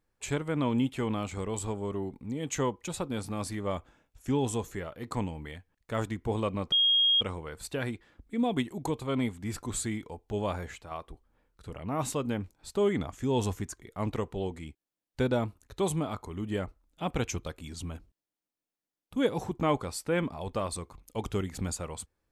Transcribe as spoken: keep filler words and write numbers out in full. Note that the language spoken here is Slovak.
červenou niťou nášho rozhovoru niečo, čo sa dnes nazýva filozofia ekonómie. Každý pohľad na trhové vzťahy by mal byť ukotvený v diskusii o povahe štátu, ktorá následne stojí na filozofickej antropológii, teda kto sme ako ľudia a prečo takí sme. Tu je ochutnávka z tém a otázok, o ktorých sme sa rozprávali.